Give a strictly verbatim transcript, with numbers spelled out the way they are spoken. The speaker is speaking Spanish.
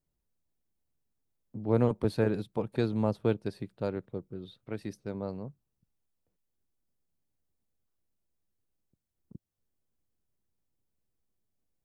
Bueno, pues er- es porque es más fuerte, sí, claro, el cuerpo es- resiste más, ¿no?